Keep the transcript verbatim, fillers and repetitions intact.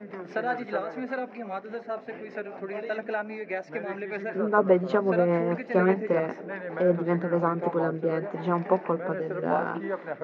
sir आज इजलास में सर आपकी हमादर साहब से कोई सर थोड़ी तलब कलामी हुई गैस के मामले per sir vabbè diciamo che effettivamente è diventato pesante poi l'ambiente, diciamo un po' colpa del